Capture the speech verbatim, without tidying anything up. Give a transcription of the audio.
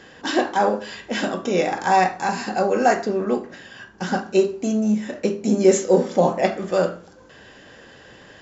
I would okay I I I would like to look eighteen eighteen years old forever